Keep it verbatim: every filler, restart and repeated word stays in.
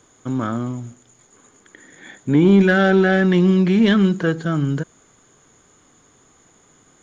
అమ్మా నీలాల నింగి అంత చంద